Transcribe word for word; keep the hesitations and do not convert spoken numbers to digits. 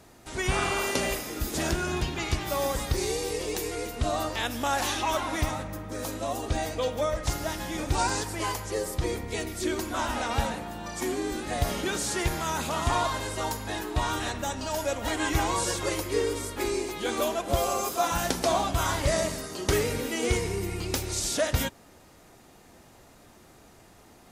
Speak to me, Lord. Speak, Lord. And my heart will, will obey the words that you, words speak, that you speak into my life today. You see my heart, heart is open wide, and I know that when, you, know that speak, when you speak, you're gonna provide for my every need. Said you